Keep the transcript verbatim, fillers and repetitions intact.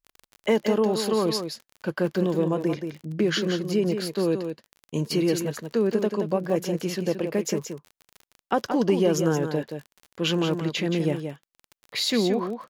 Это Роллс-Ройс, какая-то новая модель, бешеных денег стоит. Интересно, кто это такой богатенький сюда прикатил? Откуда я знаю это? Пожимаю плечами я. Ксюх,